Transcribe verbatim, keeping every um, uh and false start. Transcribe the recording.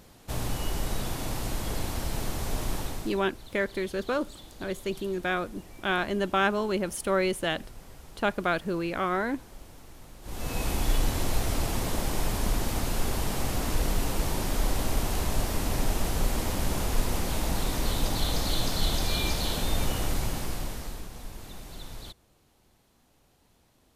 You want characters with both. I was thinking about, uh, in the Bible, we have stories that talk about who we are.